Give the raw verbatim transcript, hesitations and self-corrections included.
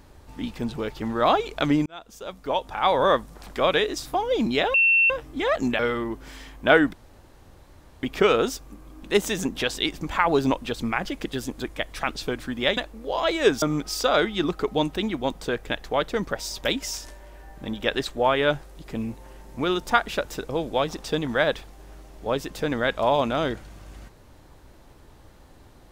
Beacon's working right. I mean, that's I've got power. I've got it. It's fine. Yeah, yeah. No, no, because this isn't just, its power's not just magic, it doesn't get transferred through the Ethernet wires. Um, so you look at one thing you want to connect wire to and press space. And then you get this wire, you can, we'll attach that to, oh, why is it turning red? Why is it turning red? Oh no.